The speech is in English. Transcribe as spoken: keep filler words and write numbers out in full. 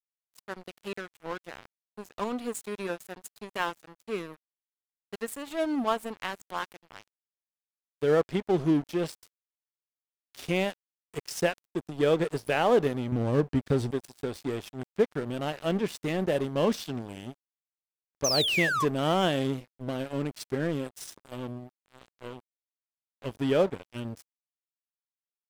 from Decatur, Georgia, who's owned his studio since two thousand two, the decision wasn't as black and white. There are people who just can't accept that the yoga is valid anymore because of its association with Bikram, and I understand that emotionally, but I can't deny my own experience um, of, of the yoga. And